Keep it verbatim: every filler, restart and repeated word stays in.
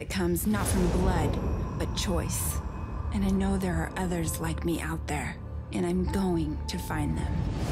It comes not from blood, but choice. And I know there are others like me out there, and I'm going to find them.